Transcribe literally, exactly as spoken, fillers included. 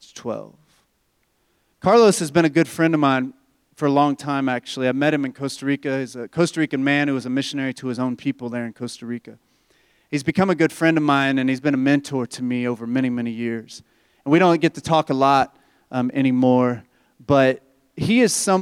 It's twelve. Carlos has been a good friend of mine for a long time, actually. I met him in Costa Rica. He's a Costa Rican man who was a missionary to his own people there in Costa Rica. He's become a good friend of mine, and he's been a mentor to me over many, many years. And we don't get to talk a lot um, anymore, but he is someone